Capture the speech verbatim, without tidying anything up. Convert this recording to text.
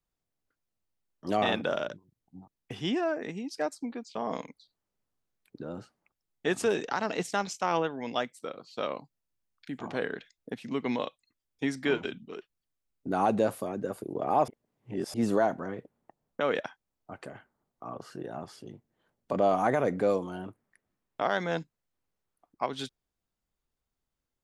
No, and uh, he uh, he's got some good songs. He does. It's a I don't. It's not a style everyone likes though, so be prepared if you look him up. He's good, oh. but no, I definitely, I definitely will. I'll, he's he's rap, right? Oh yeah. Okay, I'll see. I'll see. But uh, I gotta go, man. All right, man. I was just.